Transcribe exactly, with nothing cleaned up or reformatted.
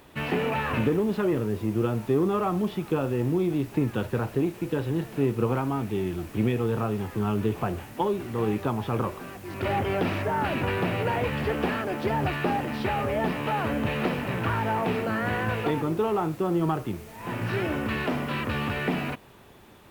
De lunes a viernes y durante una hora música de muy distintas características en este programa del primero de Radio Nacional de España. Hoy lo dedicamos al rock. En control Antonio Martín.